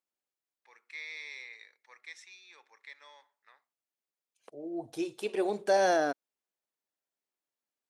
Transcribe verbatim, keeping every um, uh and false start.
¿por qué, por qué sí o por qué no? ¿No? Uh, qué, qué pregunta